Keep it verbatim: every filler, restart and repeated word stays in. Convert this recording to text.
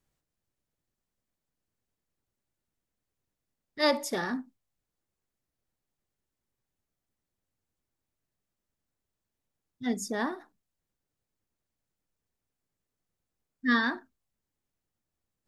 अच्छा। अच्छा। हाँ।